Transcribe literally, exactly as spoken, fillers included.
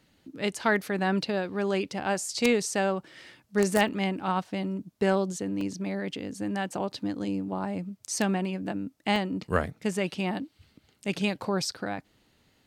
it's hard for them to relate to us too. So resentment often builds in these marriages, and that's ultimately why so many of them end. Right. Because they can't, they can't course correct.